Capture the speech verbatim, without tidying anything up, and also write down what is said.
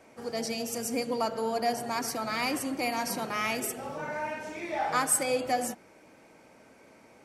Por agências reguladoras nacionais e internacionais aceitas.